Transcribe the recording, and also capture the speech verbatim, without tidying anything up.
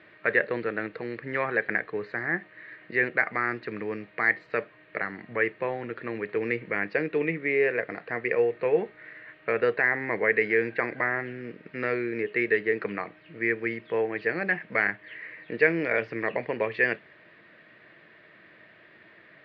ở địa tôn tuần đang thông phun nho là cái nạ cổ xá dương đã ban chùm luôn bài sập làm bảy po được nông với tu ní và chẳng tu ní vi là cái nạ tham vi ô tố ở tơ tam mà vậy để dương trong ban nơi nhiệt ti để dương cầm nọt vi vi po người chẳng hết á bà chẳng sầm rập bóng phun bảo chơi